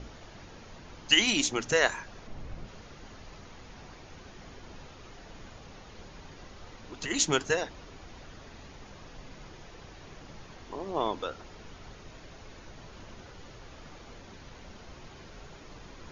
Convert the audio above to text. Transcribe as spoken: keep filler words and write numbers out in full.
تعيش مرتاح وتعيش مرتاح. اه بقى